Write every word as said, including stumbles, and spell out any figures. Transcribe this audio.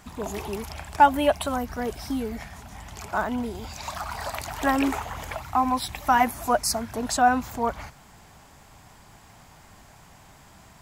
Isn't here. Probably up to like right here on me. And I'm almost five foot something, so I'm four.